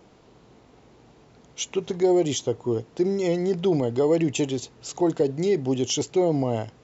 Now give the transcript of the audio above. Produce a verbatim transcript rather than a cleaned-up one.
что ты говоришь такое ты мне не думай говорю через сколько дней будет шестое мая